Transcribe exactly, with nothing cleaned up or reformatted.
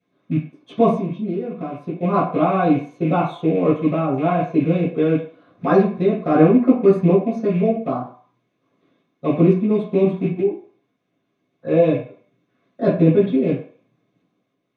Tipo assim, dinheiro, cara, você corre atrás, você dá sorte, ou dá azar, você ganha, perde. Mas o tempo, cara, é a única coisa que não consegue voltar. Então, por isso que meus planos futuros é, é tempo é dinheiro.